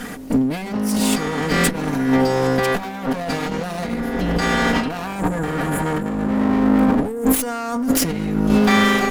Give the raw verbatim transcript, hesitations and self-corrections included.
And it's a short time, a better life. Life over, words on the table.